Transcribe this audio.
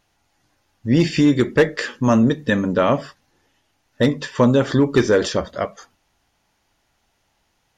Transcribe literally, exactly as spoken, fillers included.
Wie viel Gepäck man mitnehmen darf, hängt von der Fluggesellschaft ab.